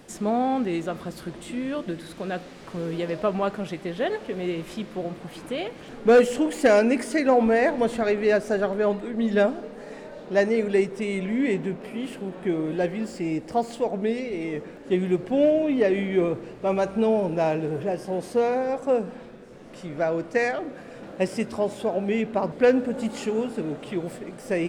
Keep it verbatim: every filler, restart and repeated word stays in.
Des infrastructures, de tout ce qu'on a, qu'il n'y avait pas moi quand j'étais jeune, que mes filles pourront profiter. Bah, je trouve que c'est un excellent maire. Moi, je suis arrivée à Saint-Gervais en deux mille un, l'année où il a été élu, et depuis, je trouve que la ville s'est transformée. Et il y a eu le pont, il y a eu... Euh, bah, maintenant, on a le, l'ascenseur euh, qui va au terme. Elle s'est transformée par plein de petites choses euh, qui ont fait que ça a